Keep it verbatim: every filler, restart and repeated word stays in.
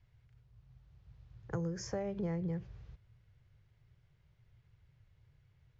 лысая няня